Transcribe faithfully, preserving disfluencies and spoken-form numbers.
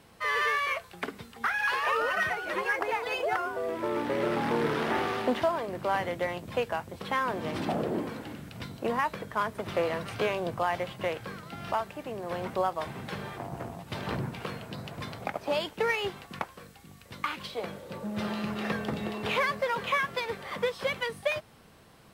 Controlling the glider during takeoff is challenging. You have to concentrate on steering the glider straight while keeping the wings level. Take three. Action. Captain, oh Captain, the ship is sinking.